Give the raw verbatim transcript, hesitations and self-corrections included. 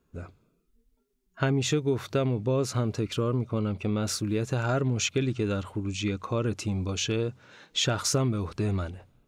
همیشه گفتم و باز هم تکرار میکنم که مسئولیت هر مشکلی که در خروجی کار تیم باشه شخصا به عهده منه.